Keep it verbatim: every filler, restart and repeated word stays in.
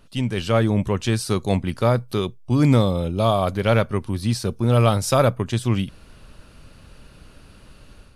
Timp deja e un proces complicat până la aderarea propriu-zisă, până la lansarea procesului.